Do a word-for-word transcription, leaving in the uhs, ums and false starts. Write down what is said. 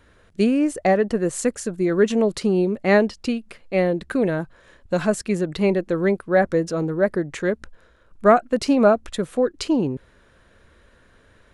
These, added to the six of the original team and Teak and Kuna the Huskies obtained at the Rink Rapids on the record trip, brought the team up to fourteen.